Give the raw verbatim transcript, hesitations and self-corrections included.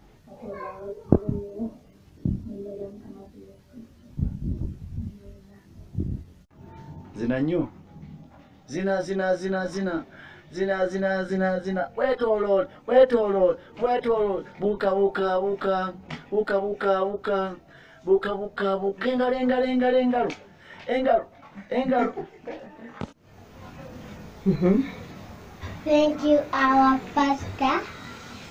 Zina nyo. Zina, zina, zina, zina. Zina, zina, zina, zina. Wait, oh Lord. Wait, oh Lord. Wait, oh Lord. Buka, buka, buka. Buka, buka, buka. Buka, buka, buka. Engalo, engalo, engalo, engalo. Engalo, engalo. Mm-hmm. Thank you, our pastor.